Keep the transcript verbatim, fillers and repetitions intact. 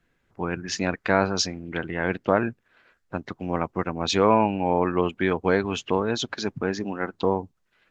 poder diseñar casas en realidad virtual, tanto como la programación o los videojuegos, todo eso que se puede simular todo.